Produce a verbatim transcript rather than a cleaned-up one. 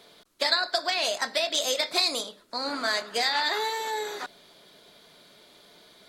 Get out the way. A baby ate a penny. Oh, my God.